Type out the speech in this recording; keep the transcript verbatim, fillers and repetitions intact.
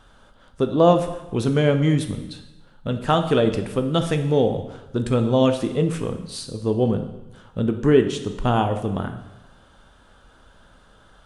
that love was a mere amusement, and calculated for nothing more than to enlarge the influence of the woman and abridge the power of the man.